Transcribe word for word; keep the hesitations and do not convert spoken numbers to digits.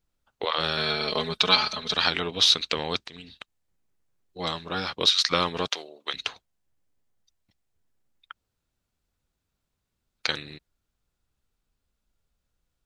وقامت راح قامت راح قايله له بص انت موتت مين. وقام رايح باصص لها مراته وبنته. كان